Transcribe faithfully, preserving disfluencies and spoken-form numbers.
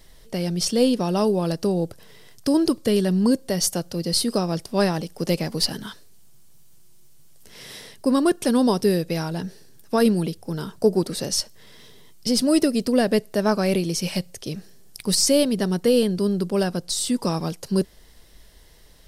ja mis leiva lauale toob, tundub teile mõtestatud ja sügavalt vajaliku tegevusena. Kui ma mõtlen oma töö peale, vaimulikuna, koguduses, siis muidugi tuleb ette väga erilisi hetki, kus see, mida ma teen, tundub olevat sügavalt mõt-